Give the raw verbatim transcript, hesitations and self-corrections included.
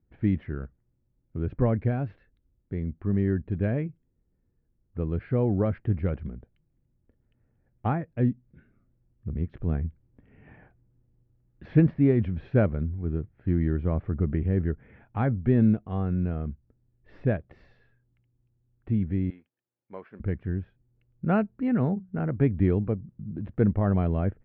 feature of this broadcast being premiered today, the LeShow Rush to Judgment. I, I let me explain. Since the age of seven, with a few years off for good behavior, I've been on um, sets, T V, motion pictures. Not, you know, not a big deal, but it's been a part of my life.